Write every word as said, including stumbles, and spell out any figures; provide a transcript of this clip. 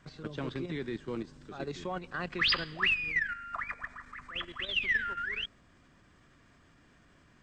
Facciamo sentire dei suoni così. Ah, dei suoni anche stranissimi. Di questo tipo oppure?